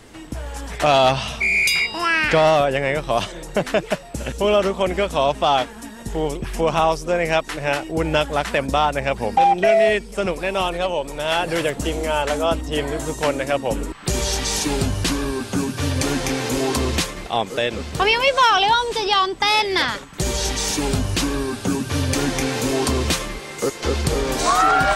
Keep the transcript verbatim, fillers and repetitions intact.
เอ่อก็ยังไงก็ขอ พวกเราทุกคนก็ขอฝากFull House ด้วยนะครับนะฮะวุ่นนักรักเต็มบ้านนะครับผมเป็นเรื่องที่สนุกแน่นอนครับผมนะฮะดูจากทีมงานแล้วก็ทีมทุกคนนะครับผมออมเต้นผมยังไม่บอกเลยว่ามันจะยอมเต้นน่ะ